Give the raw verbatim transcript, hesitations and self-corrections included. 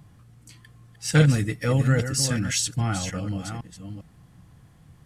Suddenly the elder at the center smiled almost